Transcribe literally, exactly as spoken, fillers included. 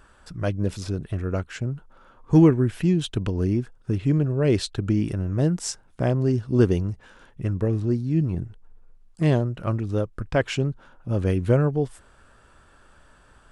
It's a magnificent introduction. Who would refuse to believe the human race to be an immense family living in brotherly union, and under the protection of a venerable